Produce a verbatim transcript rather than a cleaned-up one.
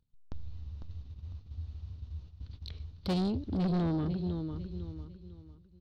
три гнома.